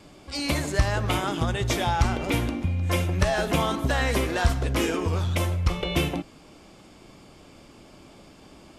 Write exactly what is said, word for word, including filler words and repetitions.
Easy, my honey child. There's one thing left to do.